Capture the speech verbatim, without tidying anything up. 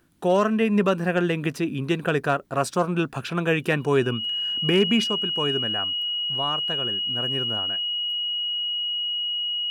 Quarantine നിബന്ധനകൾ ലംഘിച്ച് Indian കളിക്കാർ റെസ്റ്റോറന്റിൽ ഭക്ഷണം കഴിക്കാൻ പോയതും ബേബി ഷോപ്പിൽ പോയതുമെല്ലാം വാർത്തകളിൽ നിറഞ്ഞിരുന്നതാണ്.